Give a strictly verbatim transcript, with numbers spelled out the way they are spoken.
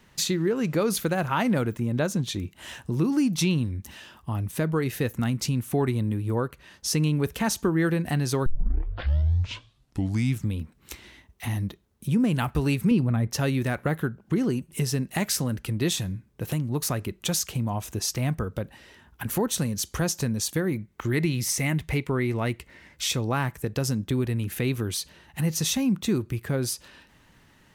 She really goes for that high note at the end, doesn't she? Lulie Jean on February fifth, nineteen forty in New York, singing with Casper Reardon and his orchestra, Believe Me. And you may not believe me when I tell you that record really is in excellent condition. The thing looks like it just came off the stamper, but unfortunately it's pressed in this very gritty, sandpapery-like shellac that doesn't do it any favors. And it's a shame, too, because